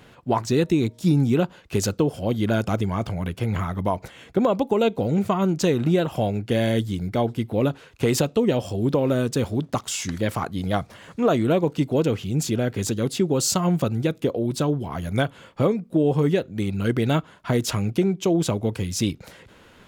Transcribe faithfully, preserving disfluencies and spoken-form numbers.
或者一啲嘅建議咧，其實都可以咧打電話同我哋傾下噶噃。咁啊，不過咧講翻即係呢一項嘅研究結果咧，其實都有好多咧即係好特殊嘅發現噶。咁例如咧個結果就顯示咧，其實有超過三分一嘅澳洲華人咧，響過去一年裏邊咧係曾經遭受過歧視。